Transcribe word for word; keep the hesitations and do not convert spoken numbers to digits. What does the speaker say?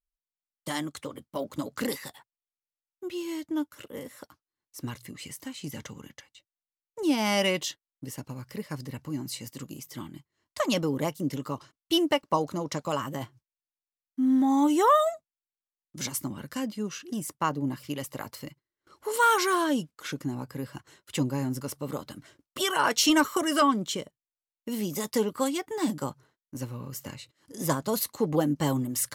Ten, który połknął Krychę. Biedna Krycha. Zmartwił się Staś i zaczął ryczeć. Nie rycz, wysapała Krycha, wdrapując się z drugiej strony. To nie był rekin, tylko Pimpek połknął czekoladę. Moją? Wrzasnął Arkadiusz i spadł na chwilę z tratwy. Uważaj! Krzyknęła Krycha, wciągając go z powrotem. Piraci na horyzoncie! Widzę tylko jednego, zawołał Staś. Za to z kubłem pełnym